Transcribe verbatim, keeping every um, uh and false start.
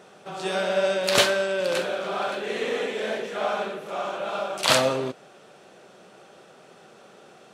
جمالك الفرح